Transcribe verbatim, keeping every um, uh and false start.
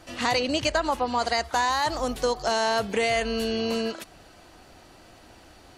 Hari ini kita mau pemotretan untuk uh, brand